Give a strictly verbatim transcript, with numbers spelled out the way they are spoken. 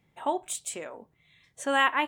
hoped to, so that I